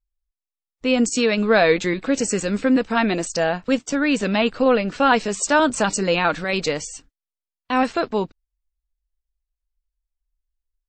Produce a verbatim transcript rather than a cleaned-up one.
The ensuing row drew criticism from the Prime Minister, with Theresa May calling Pfeiffer's stance utterly outrageous. Our football